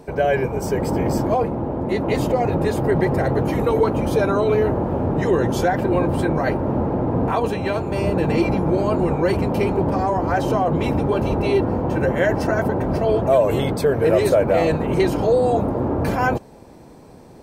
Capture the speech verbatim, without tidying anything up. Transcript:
It died in the sixties. Oh, it, it started to disappear big time. But you know what you said earlier? You were exactly one hundred percent right. I was a young man in eighty-one when Reagan came to power. I saw immediately what he did to the air traffic control. Oh, he turned it upside down. And his whole concept